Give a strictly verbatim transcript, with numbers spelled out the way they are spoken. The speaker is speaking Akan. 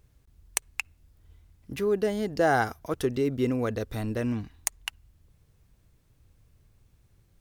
Dwowda nye da a ɔtɔ do ebien wɔ dapɛnda no mu.